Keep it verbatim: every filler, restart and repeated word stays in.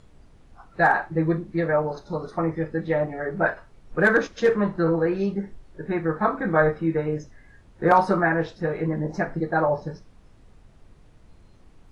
that they wouldn't be available until the twenty-fifth of January, but whatever shipment delayed the Paper Pumpkin by a few days, they also managed to, in an attempt to get that all to